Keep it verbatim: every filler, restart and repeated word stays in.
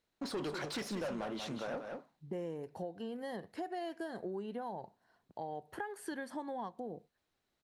소도 같이 쓴다는 말이신가요? 네. 거기는 퀘벡은 오히려 어 프랑스를 선호하고